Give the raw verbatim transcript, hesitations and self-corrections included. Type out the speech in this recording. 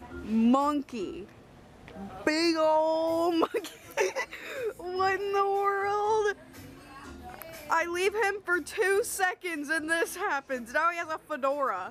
Monkey. Big old monkey. What in the world? I leave him for two seconds and this happens. Now he has a fedora.